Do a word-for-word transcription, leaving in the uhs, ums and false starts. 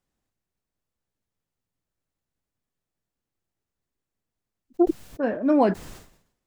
对，那我